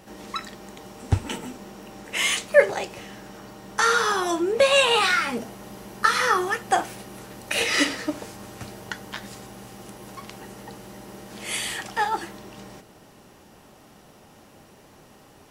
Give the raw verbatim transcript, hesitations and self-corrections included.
You're like, oh man! Oh, what the fuck? Oh.